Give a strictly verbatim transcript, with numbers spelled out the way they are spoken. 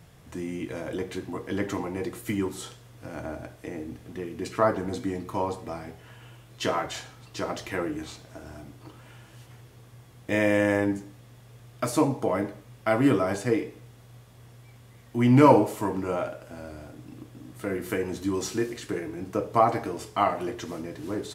the uh, electric, electromagnetic fields, uh, and they describe them as being caused by charge, charge carriers. Um, and at some point I realized, hey, we know from the uh, very famous dual slit experiment that particles are electromagnetic waves.